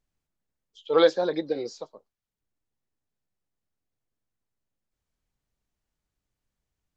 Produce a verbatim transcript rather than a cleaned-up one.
استراليا سهله جدا للسفر.